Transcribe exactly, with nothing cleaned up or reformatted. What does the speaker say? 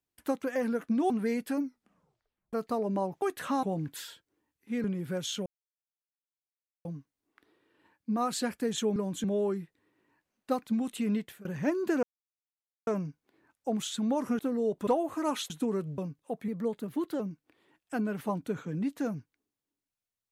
dat we eigenlijk nooit weten dat het allemaal ooit gaan komt, heel het universum. Maar, zegt hij zo ons mooi, dat moet je niet verhinderen om 's morgens te lopen touwgras door het bos op je blote voeten en ervan te genieten.